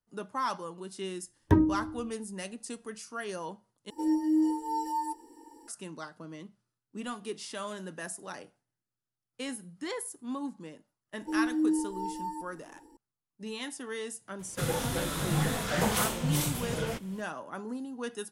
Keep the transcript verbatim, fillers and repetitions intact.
the problem, which is Black women's negative portrayal in skin Black women. We don't get shown in the best light. Is this movement an adequate solution for that? The answer is uncertain. I'm leaning with no. I'm leaning with this